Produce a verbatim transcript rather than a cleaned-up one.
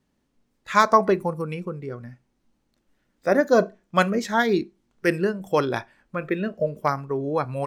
ถ้าต้องเป็นคนคนนี้คนเดียวนะแต่ถ้าเกิดมันไม่ใช่เป็นเรื่องคนล่ะมันเป็นเรื่ององค์ความรู้อะโม